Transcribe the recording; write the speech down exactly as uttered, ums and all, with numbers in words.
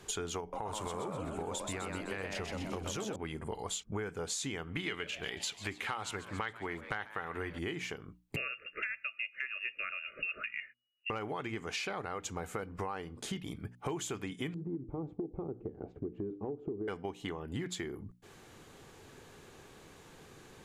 or part of our own universe beyond the edge of the observable universe, where the C M B originates, the cosmic microwave background radiation. But I want to give a shout out to my friend Brian Keating, host of the Into the Impossible podcast, which is also available here on YouTube.